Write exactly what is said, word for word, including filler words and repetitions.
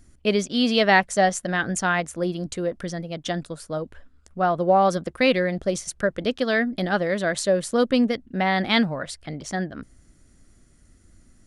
It is easy of access, the mountainsides leading to it presenting a gentle slope, while the walls of the crater, in places perpendicular, in others, are so sloping that man and horse can descend them.